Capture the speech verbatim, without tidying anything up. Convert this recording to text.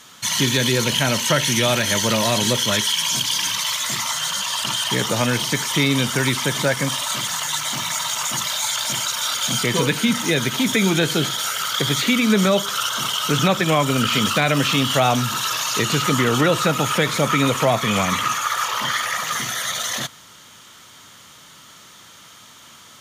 Gives you an idea of the kind of pressure you ought to have, what it ought to look like. Here at the one sixteen and thirty-six seconds. Okay, so the key, yeah, the key thing with this is, if it's heating the milk, there's nothing wrong with the machine. It's not a machine problem. It's just going to be a real simple fix, something in the frothing line.